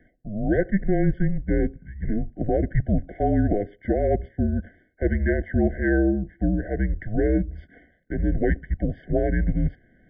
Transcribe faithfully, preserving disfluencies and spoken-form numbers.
recognizing that, you know, a lot of people of color lost jobs for having natural hair, for having dreads, and then white people swat into those